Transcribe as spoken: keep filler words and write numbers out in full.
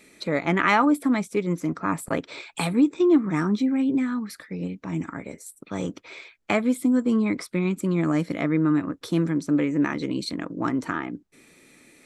And I always tell my students in class, like, everything around you right now was created by an artist. Like, every single thing you're experiencing in your life at every moment came from somebody's imagination at one time.